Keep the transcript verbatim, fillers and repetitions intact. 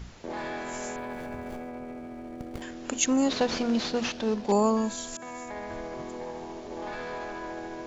почему я совсем не слышу твой голос?